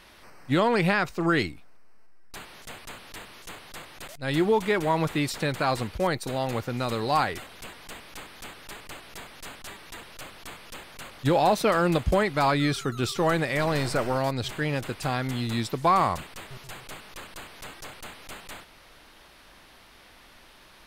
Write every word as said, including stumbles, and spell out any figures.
You only have three. Now you will get one with each ten thousand points along with another life. You'll also earn the point values for destroying the aliens that were on the screen at the time you used the bomb.